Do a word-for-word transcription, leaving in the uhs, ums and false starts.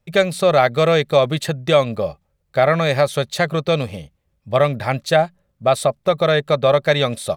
ଅଧିକାଂଶ ରାଗର ଏକ ଅବିଚ୍ଛେଦ୍ୟ ଅଙ୍ଗ, କାରଣ ଏହା ସ୍ୱେଚ୍ଛାକୃତ ନୁହେଁ, ବରଂ ଢାଞ୍ଚା ବା ସପ୍ତକର ଏକ ଦରକାରୀ ଅଂଶ ।